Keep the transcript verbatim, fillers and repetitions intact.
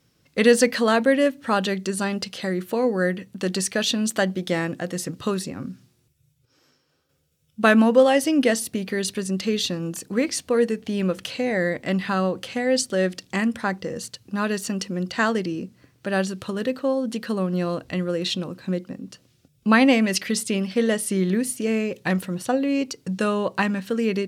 It is a collaborative project designed to carry forward the discussions that began at the symposium. By mobilizing guest speakers' presentations, we explore the theme of care and how care is lived and practiced, not as sentimentality, but as a political, decolonial, and relational commitment. My name is Christine Hillesi Lucier. I'm from Saint Louis, though I'm affiliated